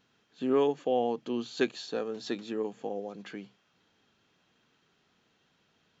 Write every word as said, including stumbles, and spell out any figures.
zero four two six seven six zero four one three